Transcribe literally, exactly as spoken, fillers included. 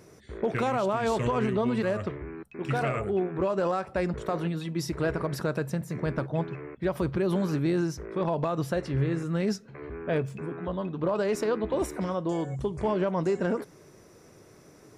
O cara lá, eu tô ajudando direto. O cara, cara, o brother lá que tá indo pros Estados Unidos de bicicleta com a bicicleta de cento e cinquenta conto, já foi preso onze vezes, foi roubado sete vezes, não é isso? É, como é o nome do brother? Esse aí eu dou toda semana, dou, todo, porra, eu já mandei trezentos